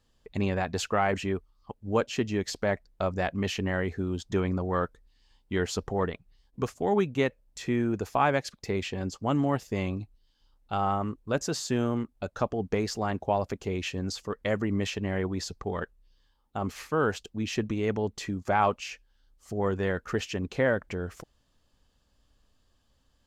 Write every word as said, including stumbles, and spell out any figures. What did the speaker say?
any of that describes you, what should you expect of that missionary who's doing the work you're supporting? Before we get to the five expectations, one more thing. Um, let's assume a couple baseline qualifications for every missionary we support. Um, first, we should be able to vouch for their Christian character.